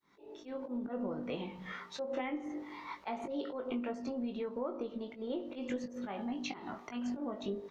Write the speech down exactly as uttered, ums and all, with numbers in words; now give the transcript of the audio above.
Cucumber बोलते हैं। So friends, ऐसे ही और इंटरेस्टिंग वीडियो को देखने के लिए please do subscribe my channel. Thanks for watching.